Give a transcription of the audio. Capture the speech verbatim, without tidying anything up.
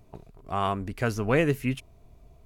Um, because the way of the future